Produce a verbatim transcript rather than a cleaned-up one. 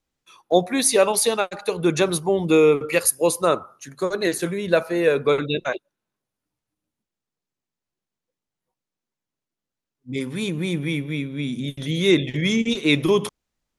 En plus, il y a l'ancien acteur de James Bond, euh, Pierce Brosnan. Tu le connais, celui, il a fait euh, GoldenEye. Mais oui, oui, oui, oui, oui, il y est, lui et d'autres